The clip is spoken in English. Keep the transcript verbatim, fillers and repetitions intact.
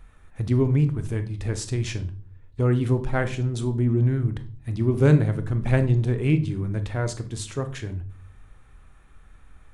and you will meet with their detestation. Your evil passions will be renewed, and you will then have a companion to aid you in the task of destruction.